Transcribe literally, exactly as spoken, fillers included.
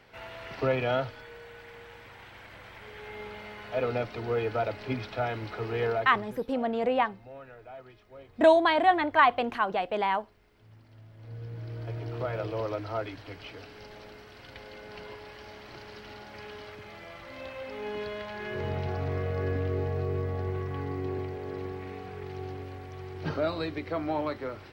Great, huh? I don't have to worry about a peacetime career. อ่านหนังสือพิมพ์วันนี้หรือยังรู้ไหมเรื่องนั้นกลายเป็นข่าวใหญ่ไปแล้ว I could write a Laurel and Hardy picture. Well, they become more like a